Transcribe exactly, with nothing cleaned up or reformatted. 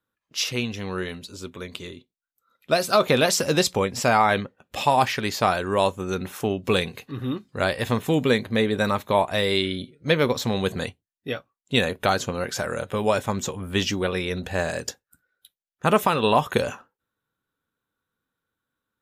changing rooms as a Blinky. Let's okay. Let's at this point say I'm partially sighted rather than full blink. Mm-hmm. Right. If I'm full blink, maybe then I've got a maybe I've got someone with me. Yeah. You know, guide swimmer, et cetera. But what if I'm sort of visually impaired? How do I find a locker?